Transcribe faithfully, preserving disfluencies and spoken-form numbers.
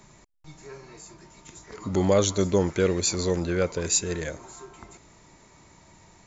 бумажный дом первый сезон девятая серия